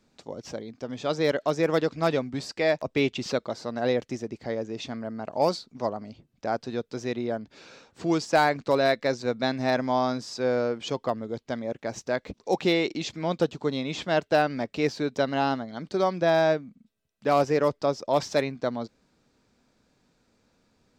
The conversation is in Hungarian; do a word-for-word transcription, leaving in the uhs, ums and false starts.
volt szerintem, és azért, azért vagyok nagyon büszke a pécsi szakaszon elért tizedik helyezésemre, mert az valami. Tehát, hogy ott azért ilyen Fuglsangtól elkezdve Ben Hermans, sokan mögöttem érkeztek. Oké, okay, is mondhatjuk, hogy én ismertem, meg készültem rá, meg nem tudom, de, de azért ott az, az szerintem az